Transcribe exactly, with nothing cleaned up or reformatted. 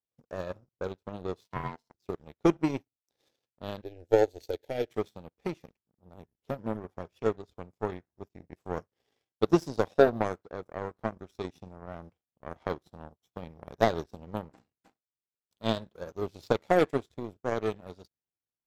uh, that it's one of those things. It certainly could be, and it involves a psychiatrist and a patient. And I can't remember if I've shared this one for you with you before, but this is a hallmark of our conversation around our house, and I'll explain why that is in a moment. And uh, there's a psychiatrist who was brought in as a